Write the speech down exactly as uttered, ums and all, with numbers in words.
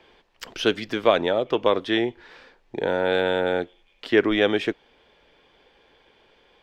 przewidywania, to bardziej e, kierujemy się